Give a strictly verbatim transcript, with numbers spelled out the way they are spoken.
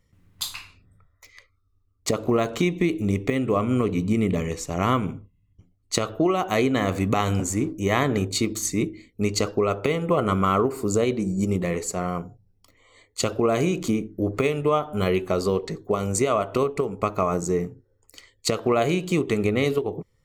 Chakula kipi ni pendwa mno jijini Dar es Salaam? Chakula aina ya vibanzi, yaani chipsi, ni chakula pendwa na maarufu zaidi jijini Dar es Salaam. Chakula hiki hupendwa na rika zote, kuanzia watoto mpaka wazee. Chakula hiki hutengenezwa kwa